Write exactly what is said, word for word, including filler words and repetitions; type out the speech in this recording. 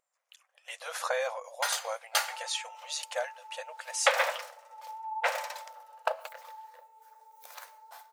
Les deux frères reçoivent une éducation musicale de piano classique.